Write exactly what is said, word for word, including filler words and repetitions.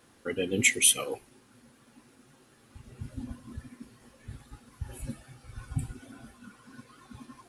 For an inch or so.